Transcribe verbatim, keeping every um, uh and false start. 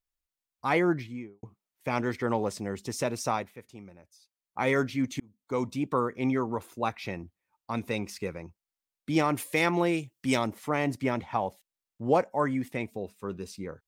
I urge you, Founders Journal listeners, to set aside fifteen minutes. I urge you to go deeper in your reflection on Thanksgiving. Beyond family, beyond friends, beyond health, what are you thankful for this year?